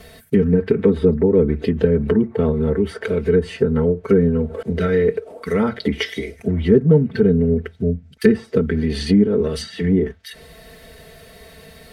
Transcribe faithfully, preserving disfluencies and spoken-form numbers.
Jer ne treba zaboraviti da je brutalna ruska agresija na Ukrajinu, da je praktički u jednom trenutku destabilizirala svijet.